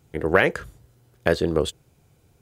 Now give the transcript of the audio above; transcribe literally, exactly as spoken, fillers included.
rank, as in most